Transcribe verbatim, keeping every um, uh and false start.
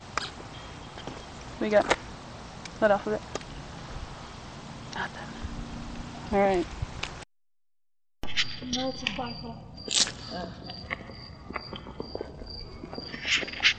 We got let off of it. Nothing. Alright. No, it's a flagpole. Uh.